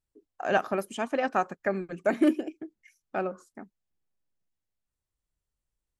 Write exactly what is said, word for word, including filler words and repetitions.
لا خلاص، مش عارفة ليه قطعتك، كمل طيب. خلاص كمل.